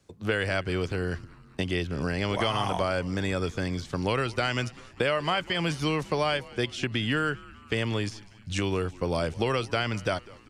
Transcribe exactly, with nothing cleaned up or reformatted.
very happy with her engagement ring, and we've wow. gone on to buy many other things from Lord Rose Diamonds. They are my family's jeweler for life. They should be your family's jeweler for life. Lord Rose Diamonds dot com.